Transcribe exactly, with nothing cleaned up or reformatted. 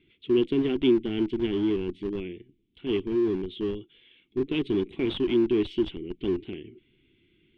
除了增加订单、增加营业额之外，他也会问我们说，我该怎么快速应对市场的动态？